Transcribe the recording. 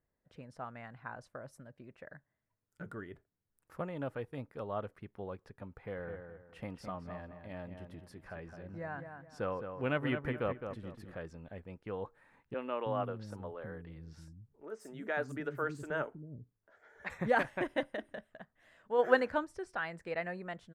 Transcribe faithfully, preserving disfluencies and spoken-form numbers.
Chainsaw Man has for us in the future. Agreed. Funny enough, I think a lot of people like to compare Chainsaw, Chainsaw Man, Man and, and Jujutsu Kaisen. Yeah. yeah. So, so whenever, whenever you pick, you pick up, up Jujutsu Kaisen, I think you'll you'll note a lot of similarities. Listen, you guys will be the first to know. Yeah. Well, when it comes to Steins Gate, I know you mentioned